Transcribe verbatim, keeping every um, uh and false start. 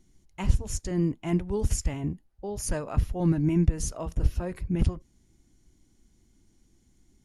Athelstan and Wulfstan also are former members of the folk metal